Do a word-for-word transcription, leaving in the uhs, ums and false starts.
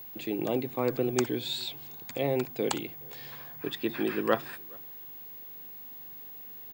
between ninety-five millimeters and thirty, which gives me the rough